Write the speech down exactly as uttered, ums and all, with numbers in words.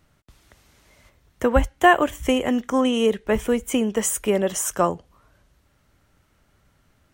Dyweda wrthi yn glir beth wyt ti'n dysgu yn yr ysgol.